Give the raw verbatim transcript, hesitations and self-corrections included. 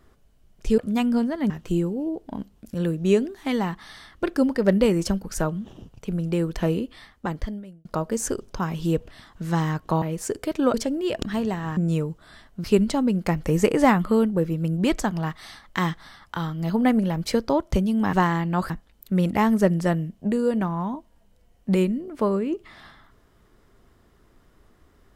thiếu nhanh hơn rất là thiếu lười biếng hay là bất cứ một cái vấn đề gì trong cuộc sống, thì mình đều thấy bản thân mình có cái sự thỏa hiệp và có cái sự kết luận chánh niệm hay là nhiều, khiến cho mình cảm thấy dễ dàng hơn. Bởi vì mình biết rằng là à, à ngày hôm nay mình làm chưa tốt, thế nhưng mà và nó mình đang dần dần đưa nó đến với